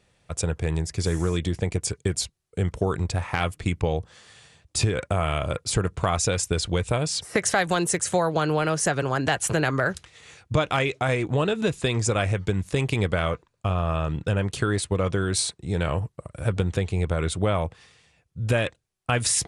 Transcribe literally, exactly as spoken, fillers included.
thoughts and opinions, because I really do think it's it's important to have people to uh, sort of process this with us. six five one, six four one, one oh seven one. That's the number. But I, I one of the things that I have been thinking about, um, and I'm curious what others, you know, have been thinking about as well, that I've